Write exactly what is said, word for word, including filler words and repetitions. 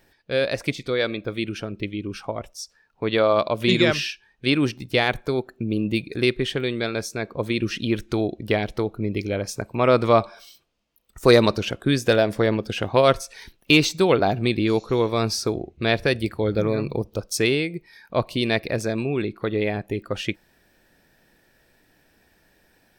Ez kicsit olyan, mint a vírus-antivírus harc, hogy a, a vírus, vírusgyártók mindig lépéselőnyben lesznek, a vírusírtó gyártók mindig le lesznek maradva, folyamatos a küzdelem, folyamatos a harc, és dollármilliókról van szó, mert egyik oldalon Igen. ott a cég, akinek ezen múlik, hogy a játék a sik...